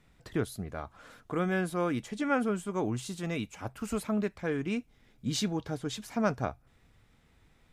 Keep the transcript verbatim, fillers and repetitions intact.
틀렸습니다. 그러면서 이 최지만 선수가 올 시즌에 이 좌투수 상대 타율이 이십오 타수 십삼 안타.